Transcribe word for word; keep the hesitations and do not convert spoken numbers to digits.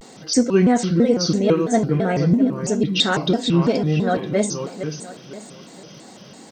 Zu Bundesflüge zu mehreren Gemeinden sowie Charterflüge in Nordwest.